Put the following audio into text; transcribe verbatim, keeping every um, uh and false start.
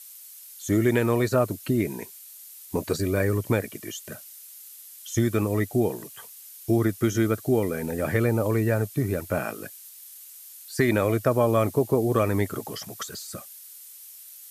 Syyllinen oli saatu kiinni, mutta sillä ei ollut merkitystä. Syytön oli kuollut. Uhrit pysyivät kuolleina ja Helena oli jäänyt tyhjän päälle. Siinä oli tavallaan koko urani mikrokosmuksessa.